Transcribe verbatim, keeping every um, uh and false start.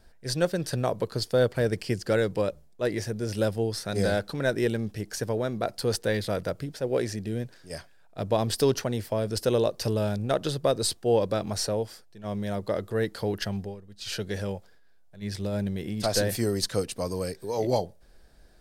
It's nothing to not because fair play, the kids got it, but like you said, there's levels. And yeah. uh, coming at the Olympics, if I went back to a stage like that, people say, what is he doing? Yeah. Uh, but I'm still twenty-five. There's still a lot to learn, not just about the sport, about myself. You know what I mean? I've got a great coach on board, which is Sugar Hill, and he's learning me each Tyson day. Tyson Fury's coach, by the way. Whoa, whoa.